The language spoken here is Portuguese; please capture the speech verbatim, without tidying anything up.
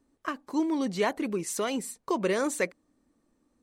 acúmulo de atribuições, cobrança,